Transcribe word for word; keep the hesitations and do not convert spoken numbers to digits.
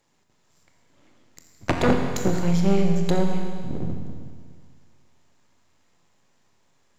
Кто твой хозяин в доме?